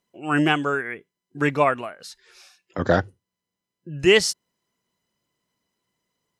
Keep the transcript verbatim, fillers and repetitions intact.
remember regardless. Okay. This